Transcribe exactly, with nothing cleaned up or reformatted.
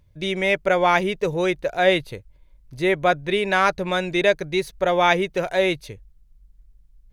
नदीमे प्रवाहित होइत अछि, जे बद्रीनाथ मन्दिरक दिस प्रवाहित अछि।